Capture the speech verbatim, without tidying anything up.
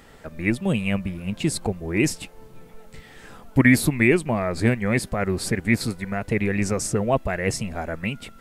mesmo em ambientes como este. Por isso mesmo, as reuniões para os serviços de materialização aparecem raramente.